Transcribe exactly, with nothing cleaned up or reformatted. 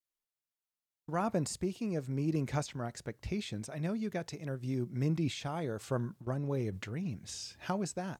Robin, speaking of meeting customer expectations, I know you got to interview Mindy Shire from Runway of Dreams. How was that?